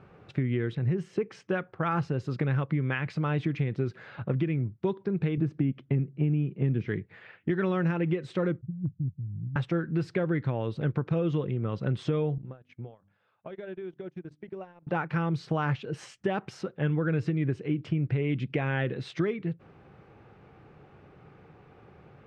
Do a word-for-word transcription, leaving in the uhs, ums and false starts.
few years, and his six-step process is going to help you maximize your chances of getting booked and paid to speak in any industry. You're going to learn how to get started, master discovery calls and proposal emails, and so much more. All you got to do is go to the speaker lab dot com slash steps, and we're going to send you this eighteen page guide straight